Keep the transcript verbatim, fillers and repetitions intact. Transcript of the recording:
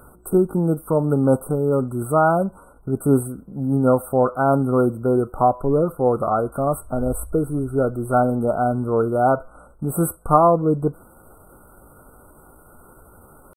taking it from the material design, which is, you know, for Android very popular for the icons, and especially if you are designing an Android app, this is probably the